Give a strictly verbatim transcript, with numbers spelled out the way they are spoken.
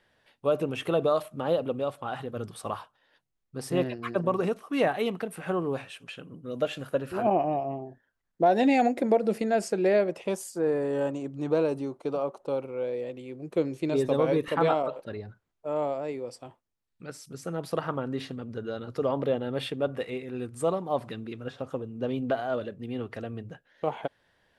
وقت المشكله بيقف معايا قبل ما يقف مع اهل بلده بصراحه. بس هي كانت حاجه برضه، امم هي طبيعي اي مكان في الحلو والوحش، مش ما نقدرش نختلف في اه حاجه. اه اه بعدين هي ممكن برضو في ناس اللي هي بتحس آه، يعني ابن بلدي وكده اكتر، آه، يعني ممكن في ناس هي زي ما طبيعية بيتحمق طبيعة. اكتر يعني. اه ايوه صح. بس بس انا بصراحه ما عنديش المبدا ده، انا طول عمري انا ماشي بمبدا ايه، اللي اتظلم اقف جنبيه، ماليش علاقه بين ده مين بقى ولا ابن مين والكلام من ده. صح.